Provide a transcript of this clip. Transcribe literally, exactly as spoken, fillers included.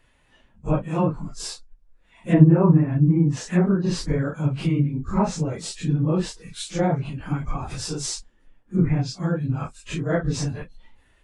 but eloquence. And no man needs ever despair of gaining proselytes to the most extravagant hypothesis who has art enough to represent it